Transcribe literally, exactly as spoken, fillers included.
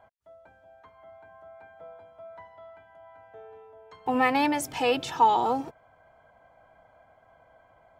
Well, my name is Paige Hall.